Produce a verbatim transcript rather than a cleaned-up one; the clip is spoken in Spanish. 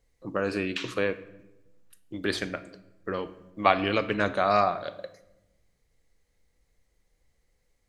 Me parece ese disco fue impresionante, pero valió la pena cada,